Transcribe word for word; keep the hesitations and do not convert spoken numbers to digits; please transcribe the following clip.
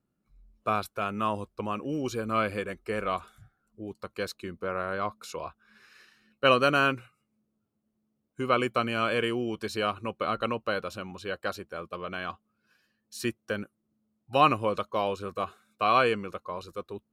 päästään nauhoittamaan uusien aiheiden kerran uutta keskiympärää jaksoa. Meillä on tänään hyvä litania eri uutisia, nope, aika nopeita semmoisia käsiteltävänä ja sitten vanhoilta kausilta tai aiemmilta kausilta